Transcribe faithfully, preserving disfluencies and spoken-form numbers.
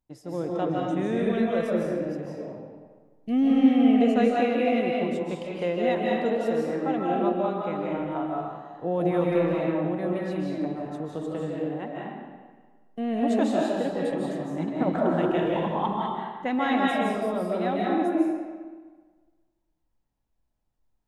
すごい、多分じゅうごねんぐらい住んでるんですよ。うーん、で、最近 エー に越してきて、ね、本当ですよね。彼も音楽関係のなんか、オーディオ系のオーディオミキシングみたいな仕事してるんでね。うん、もしかしたら知ってるかもしれませんね。わかんないけど。手前にそうそう、ミネアポリス